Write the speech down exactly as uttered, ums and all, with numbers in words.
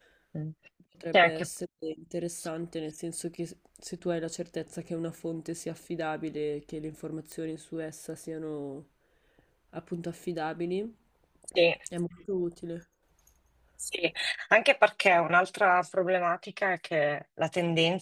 Mm. Cioè, Potrebbe anche essere interessante, nel senso che s- se tu hai la certezza che una fonte sia affidabile, e che le informazioni su essa siano appunto affidabili, sì. è molto utile. Sì, anche perché un'altra problematica è che la tendenza